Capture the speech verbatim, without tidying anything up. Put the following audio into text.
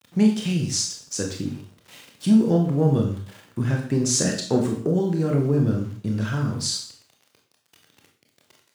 "Make haste," said he, "you old woman who have been set over all the other women in the house."